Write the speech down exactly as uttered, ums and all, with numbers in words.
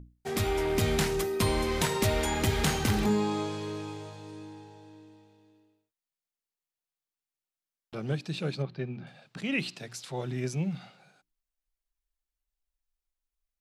Dann möchte ich euch noch den Predigttext vorlesen.